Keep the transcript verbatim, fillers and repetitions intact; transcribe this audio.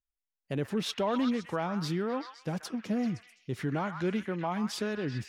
And if we're starting at ground zero, that's okay. If you're not good at your mindset or you